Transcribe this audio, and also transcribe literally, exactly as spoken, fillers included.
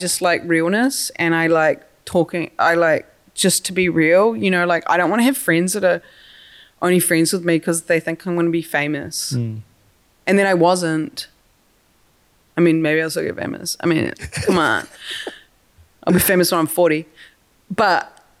just like realness, and I like talking. I like just to be real, you know, like I don't want to have friends that are only friends with me because they think I'm going to be famous. Mm. And then I wasn't. I mean, maybe I'll still get famous. I mean, come on. I'll be famous when I'm forty. But